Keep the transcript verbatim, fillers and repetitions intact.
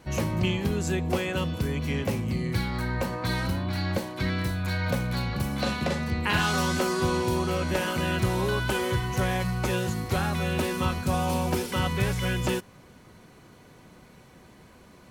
your music when I'm thinking of you. Out on the road or down an old dirt track, just driving in my car with my best friends in